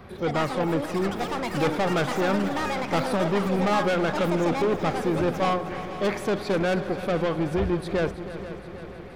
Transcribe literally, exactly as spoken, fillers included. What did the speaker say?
dans son métier de pharmacienne, par son dévouement vers la communauté et par ses efforts exceptionnels pour favoriser l'éducation.